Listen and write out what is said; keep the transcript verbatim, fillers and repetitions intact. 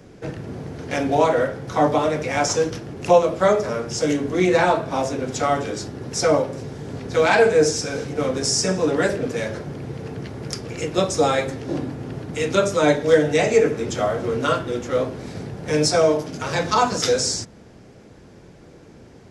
and water, carbonic acid, full of protons, so you breathe out positive charges. So, so out of this, uh, you know, this simple arithmetic, it looks like it looks like we're negatively charged, we're not neutral, and so a hypothesis